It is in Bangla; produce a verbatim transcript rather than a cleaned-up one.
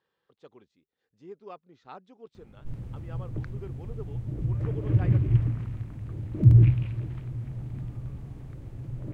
খরচা করেছি। যেহেতু আপনি সাহায্য করছেন না, আমি আমার বন্ধুদের বলে দেবো অন্য কোনো জায়গা থেকে